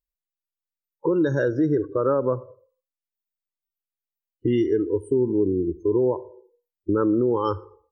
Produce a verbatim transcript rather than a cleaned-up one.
كل هذه القرابة في الأصول والفروع ممنوعة